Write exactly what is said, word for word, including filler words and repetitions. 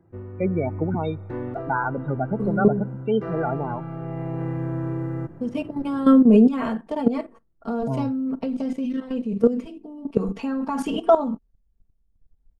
cái nhạc cũng hay. Bà bình thường bà thích trong đó, bà thích cái thể loại nào? Tôi thích uh, mấy nhà, tức là nhá, ờ, Ờ. xem anh trai Say Hi thì tôi thích kiểu theo ca sĩ cơ.